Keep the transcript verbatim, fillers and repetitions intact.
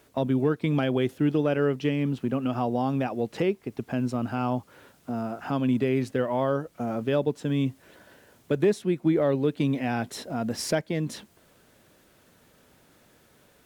I'll be working my way through the letter of James. We don't know how long that will take. It depends on how uh, how many days there are uh, available to me. But this week we are looking at uh, the second